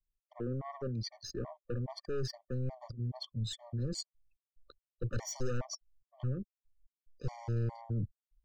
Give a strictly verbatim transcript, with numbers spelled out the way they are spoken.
que una organización, por más que desempeñe las mismas funciones o parecidas, ¿no? eh,